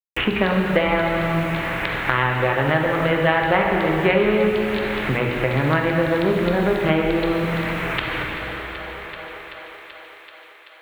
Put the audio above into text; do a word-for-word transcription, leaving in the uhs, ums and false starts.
He comes down. I've got another one that's out back in the jail. Makes fair money with a little of a tail.